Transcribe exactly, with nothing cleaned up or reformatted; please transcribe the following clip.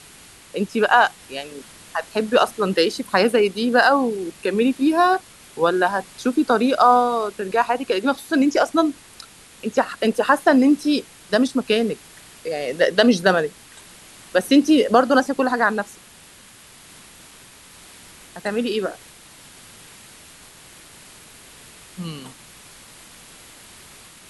انتي بقى يعني هتحبي اصلا تعيشي في حياة زي دي بقى وتكملي فيها، ولا هتشوفي طريقة ترجعي حياتك القديمة، خصوصا ان انتي اصلا انتي انتي حاسة ان انتي ده مش مكانك، يعني ده, ده مش زمنك، بس انتي برضو ناسية كل حاجة عن نفسك. هتعملي ايه بقى؟ امم